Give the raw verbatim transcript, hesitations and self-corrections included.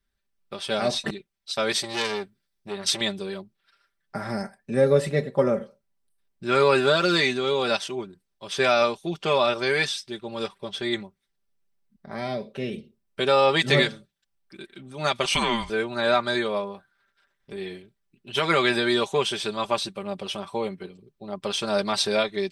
O sea, Ah, ok. si sabés inglés de, de nacimiento, digamos. Ajá. Luego sigue qué color. Luego el verde y luego el azul. O sea, justo al revés de cómo los conseguimos. Ah, ok. Pero viste que No, una persona de una edad medio... eh, yo creo que el de videojuegos es el más fácil para una persona joven, pero una persona de más edad que